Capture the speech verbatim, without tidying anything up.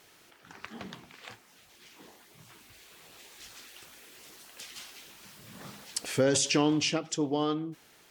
First John chapter one,